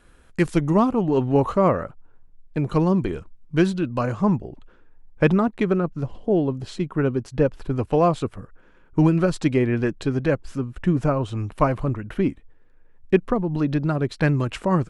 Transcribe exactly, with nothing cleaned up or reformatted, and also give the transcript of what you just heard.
If the grotto of Guajara in Colombia, visited by Humboldt, had not given up the whole of the secret of its depth to the philosopher, who investigated it to the depth of two thousand five hundred feet, it probably did not extend much farther.